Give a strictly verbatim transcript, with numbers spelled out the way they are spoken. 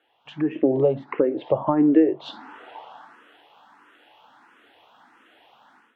traditional lace plates behind it.